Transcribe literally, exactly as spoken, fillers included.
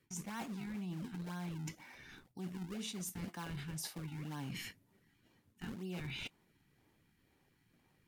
Is that yearning aligned with the wishes that God has for your life? That we are